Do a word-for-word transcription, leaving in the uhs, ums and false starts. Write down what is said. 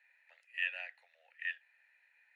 Era como el